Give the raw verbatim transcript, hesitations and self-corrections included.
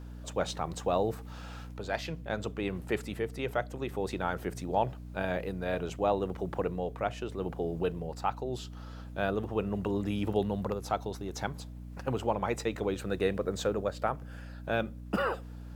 It's West Ham twelve. Possession ends up being fifty fifty effectively, forty-nine fifty-one uh, in there as well. Liverpool put in more pressures, Liverpool win more tackles. Uh, Liverpool win an unbelievable number of the tackles they attempt. It was one of my takeaways from the game, but then so did West Ham. Um,